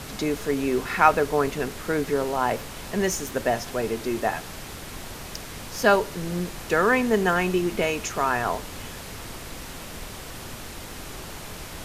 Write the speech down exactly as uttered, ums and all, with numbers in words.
do for you, how they're going to improve your life, and this is the best way to do that. So during the ninety day trial,